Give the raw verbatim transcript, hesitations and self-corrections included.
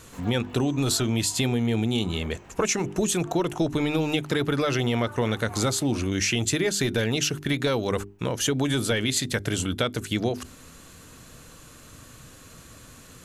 обмен трудносовместимыми мнениями. Впрочем, Путин коротко упомянул некоторые предложения Макрона как заслуживающие интереса и дальнейших переговоров, но все будет зависеть от результатов его